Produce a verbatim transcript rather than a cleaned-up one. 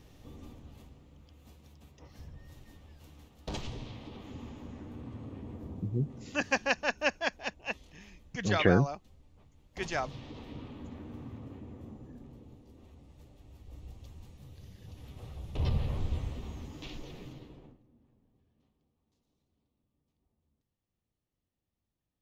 Mm-hmm. Good job, okay. Aloe. Good job.